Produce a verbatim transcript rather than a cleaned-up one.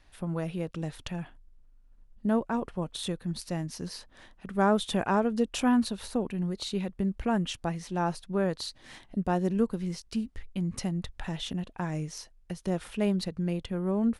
from where he had left her. No outward circumstances had roused her out of the trance of thought in which she had been plunged by his last words, and by the look of his deep, intent, passionate eyes, as their flames had made her own